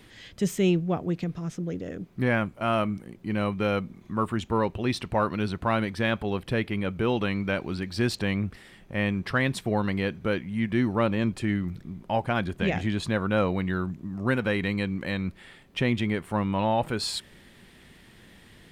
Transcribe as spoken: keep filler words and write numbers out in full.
to see what we can possibly do. Yeah. Um, you know, the Murfreesboro Police Department is a prime example of taking a building that was existing and transforming it, but you do run into all kinds of things. Yeah. You just never know when you're renovating and, and changing it from an office